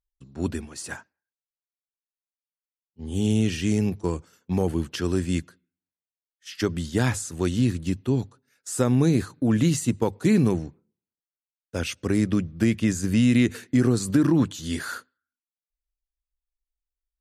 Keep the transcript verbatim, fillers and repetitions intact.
збудемося. Ні, жінко, мовив чоловік, щоб я своїх діток самих у лісі покинув, та ж прийдуть дикі звірі і роздеруть їх.